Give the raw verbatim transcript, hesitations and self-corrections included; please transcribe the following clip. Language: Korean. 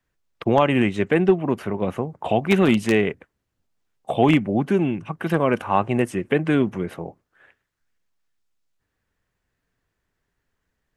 동아리를 이제 밴드부로 들어가서 거기서 이제 거의 모든 학교 생활을 다 하긴 했지, 밴드부에서.